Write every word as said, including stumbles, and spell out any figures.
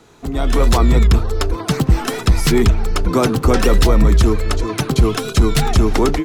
See, God, God, the boy, my Joe, Joe, Joe, Joe, Joe.